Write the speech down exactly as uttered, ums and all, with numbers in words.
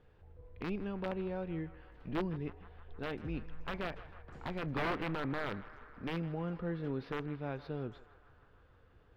Ain't nobody out here doing it like me. I got I got gold in my mouth. Name one person with seventy-five subs.